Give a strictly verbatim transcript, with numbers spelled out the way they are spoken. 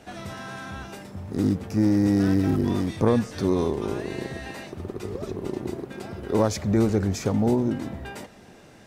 e que, pronto, eu acho que Deus é que lhe chamou.